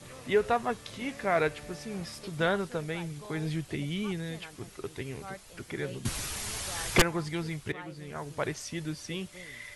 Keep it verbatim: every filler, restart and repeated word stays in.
E eu tava aqui, cara, tipo assim, estudando também coisas de U T I, né? Tipo, eu tenho. tô, tô querendo. Querendo conseguir uns empregos em algo parecido, assim.